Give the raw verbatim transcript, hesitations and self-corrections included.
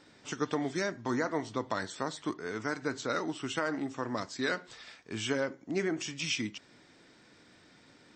Dlaczego to mówię? Bo jadąc do Państwa w R D C usłyszałem informację, że nie wiem czy dzisiaj